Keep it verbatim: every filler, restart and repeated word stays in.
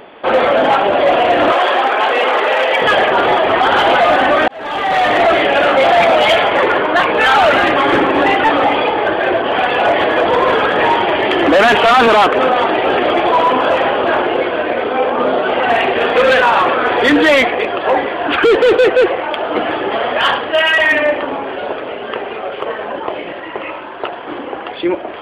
Mehmet sana Murat. İnce. Şimdi